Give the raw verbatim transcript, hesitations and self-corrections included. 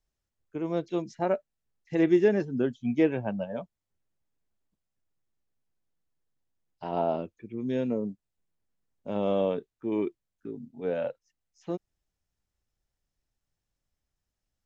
그러면 좀 사람 텔레비전에서 늘 중계를 하나요? 아, 그러면은 어 그 그 뭐야